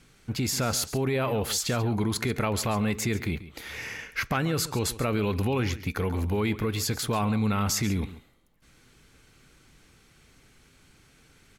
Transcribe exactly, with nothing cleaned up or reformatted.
sa sporia o vzťahu k ruskej pravoslávnej cirkvi. Španielsko spravilo dôležitý krok v boji proti sexuálnemu násiliu.